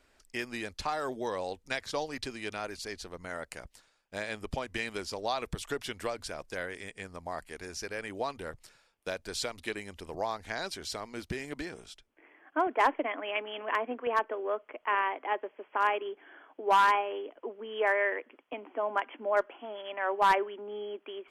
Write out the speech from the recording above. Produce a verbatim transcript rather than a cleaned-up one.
in the entire world, next only to the United States of America. And the point being, there's a lot of prescription drugs out there in, in the market. Is it any wonder that uh, some's getting into the wrong hands or some is being abused? Oh, definitely. I mean, I think we have to look at, as a society, why we are in so much more pain or why we need these